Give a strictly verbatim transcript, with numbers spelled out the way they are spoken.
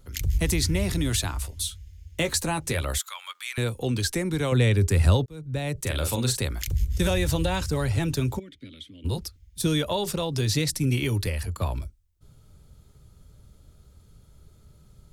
Het is negen uur 's avonds. Extra tellers komen binnen om de stembureauleden te helpen bij het tellen van de stemmen. Terwijl je vandaag door Hampton Court Palace wandelt, zul je overal de zestiende eeuw tegenkomen.